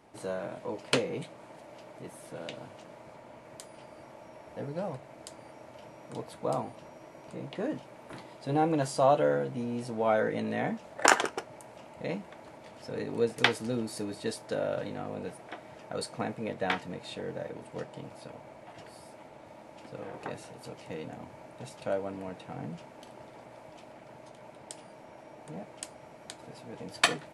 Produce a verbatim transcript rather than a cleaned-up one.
It's uh, okay. It's uh, there we go. It works well. Okay, good. So now I'm gonna solder these wire in there. Okay. So it was it was loose. It was just uh, you know when the, I was clamping it down to make sure that it was working. So so I guess it's okay now. Let's try one more time. Yeah. Everything's good.